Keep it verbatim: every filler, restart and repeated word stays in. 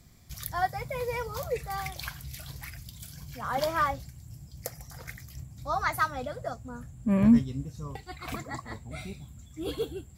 Ờ, tới T V bốn gì ta. Gọi đi thôi. Ủa mà xong này đứng được mà. Ừ. Để dính cái xô.